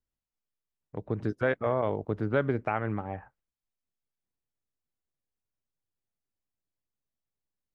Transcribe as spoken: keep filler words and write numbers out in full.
وكنت ازاي اه وكنت ازاي بتتعامل معاها؟